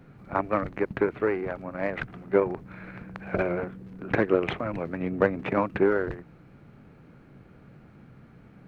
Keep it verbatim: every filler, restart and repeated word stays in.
I'm going to get two or three. I'm going to ask them to go uh, take a little swim with me. You can bring them if you want to, or